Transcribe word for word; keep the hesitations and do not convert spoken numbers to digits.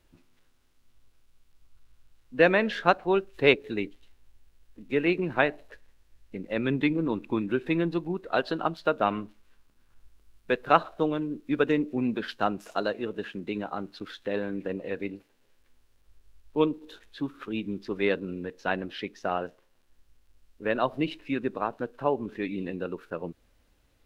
Der Mensch hat wohl täglich Gelegenheit, in Emmendingen und Gundelfingen so gut als in Amsterdam Betrachtungen über den Unbestand aller irdischen Dinge anzustellen, wenn er will, und zufrieden zu werden mit seinem Schicksal, wenn auch nicht viel gebratene Tauben für ihn in der Luft herum.